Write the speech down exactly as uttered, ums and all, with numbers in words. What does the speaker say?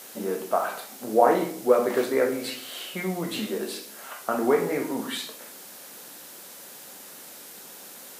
eared bat. Why? Well, because they have these huge ears, and when they roost,